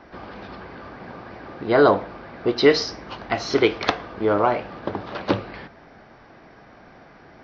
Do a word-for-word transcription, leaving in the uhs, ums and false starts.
yellow, which is acidic. You're right.